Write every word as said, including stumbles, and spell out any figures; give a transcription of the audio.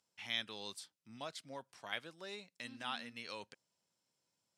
handled much more privately and mm-hmm. not in the open.